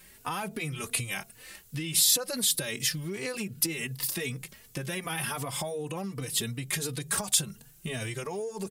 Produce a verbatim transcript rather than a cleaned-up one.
I've been looking at, the southern states really did think that they might have a hold on Britain because of the cotton. You know, you got all the